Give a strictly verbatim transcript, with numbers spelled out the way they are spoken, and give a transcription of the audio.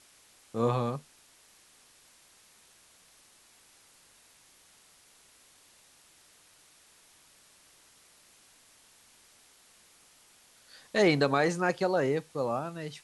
Aham. É, ainda mais naquela época lá, né?